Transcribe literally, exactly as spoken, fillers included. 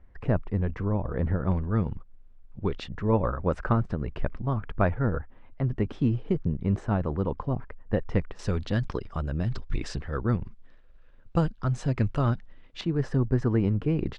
kept in a drawer in her own room, which drawer was constantly kept locked by her, and the key hidden inside a little clock that ticked so gently on the mantelpiece in her room. But on second thought, she was so busily engaged